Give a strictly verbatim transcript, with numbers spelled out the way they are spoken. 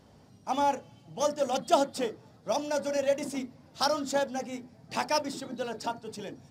আমার বলতে লজ্জা হচ্ছে রমনা জোনের এডিসি হারুন সাহেব নাকি ঢাকা বিশ্ববিদ্যালয়ের ছাত্র ছিলেন।